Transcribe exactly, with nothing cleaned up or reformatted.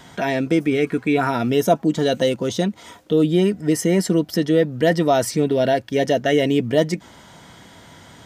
Time पे भी है, क्योंकि यहाँ हमेशा पूछा जाता है ये क्वेश्चन। तो ये विशेष रूप से जो है ब्रजवासियों द्वारा किया जाता है, यानी ब्रज